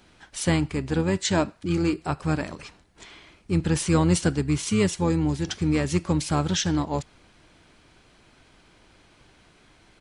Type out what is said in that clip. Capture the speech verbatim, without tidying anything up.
senke drveća ili akvareli. Impresionista Debussy je svojim muzičkim jezikom savršeno